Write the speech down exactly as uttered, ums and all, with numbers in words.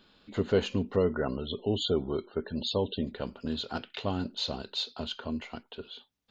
Professional programmers also work for consulting companies at client sites as contractors.